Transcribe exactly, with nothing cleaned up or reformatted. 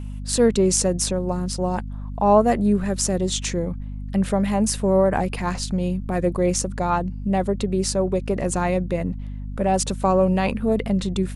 Certes, said Sir Launcelot, all that you have said is true, and from henceforward I cast me, by the grace of God, never to be so wicked as I have been, but as to follow knighthood and to do